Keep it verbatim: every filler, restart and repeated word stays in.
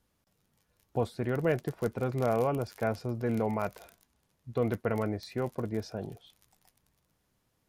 Posteriormente fue trasladado a las Casas de Lo Mata, donde permaneció por diez años.